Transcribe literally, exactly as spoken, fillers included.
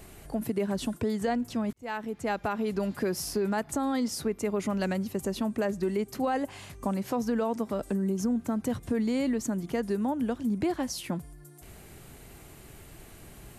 Confédération paysanne qui ont été arrêtés à Paris donc ce matin. Ils souhaitaient rejoindre la manifestation place de l'Étoile. Quand les forces de l'ordre les ont interpellés, le syndicat demande leur libération.